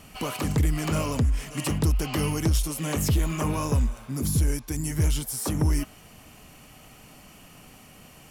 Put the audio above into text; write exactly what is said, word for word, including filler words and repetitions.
Пахнет криминалом, где кто-то говорил, что знает схем навалом. Но все это не вяжется с его и...